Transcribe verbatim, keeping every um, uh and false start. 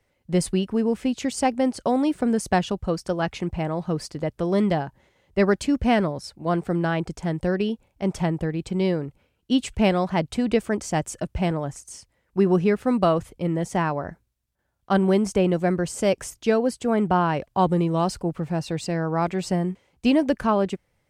This week, we will feature segments only from the special post-election panel hosted at the Linda. There were two panels, one from nine to ten thirty and ten thirty to noon. Each panel had two different sets of panelists. We will hear from both in this hour. On Wednesday, November sixth, Joe was joined by Albany Law School professor Sarah Rogerson, Dean of the College of